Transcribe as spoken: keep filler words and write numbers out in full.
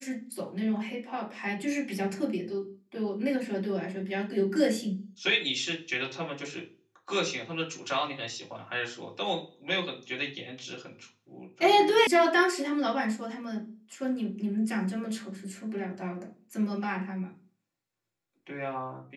是走那种 hip hop 还就是比较特别的，对我那个时候对我来说比较有个性。所以你是觉得他们就是个性，他们的主张你很喜欢，还是说？但我没有很觉得颜值很出。哎，对，知道当时他们老板说，他们说你你们长这么丑是出不了道的，怎么骂他们？对啊，